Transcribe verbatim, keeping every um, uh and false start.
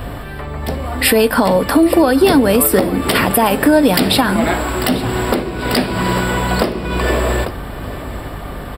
水口通过燕尾笋卡在鸽梁上。